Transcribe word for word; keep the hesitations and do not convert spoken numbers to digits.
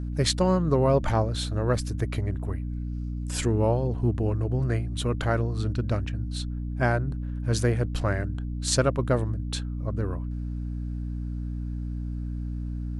They stormed the royal palace and arrested the king and queen, threw all who bore noble names or titles into dungeons, and, as they had planned, set up a government of their own.